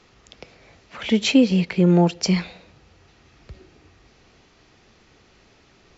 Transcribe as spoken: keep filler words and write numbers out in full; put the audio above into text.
включи рик и морти